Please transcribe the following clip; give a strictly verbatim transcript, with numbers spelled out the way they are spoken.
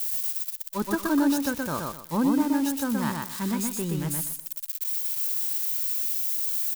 男の人と女の人が話しています。